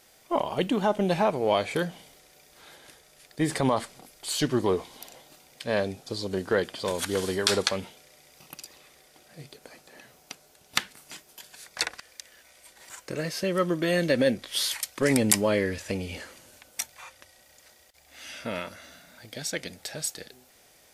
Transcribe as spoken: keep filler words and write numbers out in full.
Oh, I do happen to have a washer. These come off super glue, and this will be great because I'll be able to get rid of one. Hey, get back there. Did I say rubber band? I meant spring and wire thingy. Huh. I guess I can test it.